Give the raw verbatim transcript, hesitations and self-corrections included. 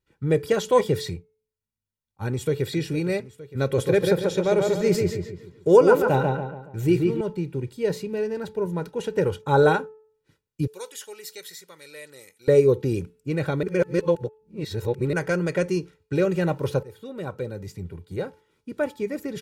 Με ποια στόχευση? Αν η στόχευσή σου είναι να το στρέψει αυτό σε βάρος της Δύσης. Όλα αυτά δείχνουν ότι η Τουρκία σήμερα είναι ένας προβληματικός εταίρος. Αλλά η πρώτη σχολή σκέψης, είπαμε, λένε, λέει ότι είναι χαμένη. Είναι να κάνουμε κάτι πλέον για να προστατευτούμε απέναντι στην Τουρκία. Υπάρχει και η δεύτερη